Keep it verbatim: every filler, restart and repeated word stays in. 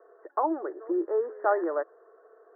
Only V A Cellular.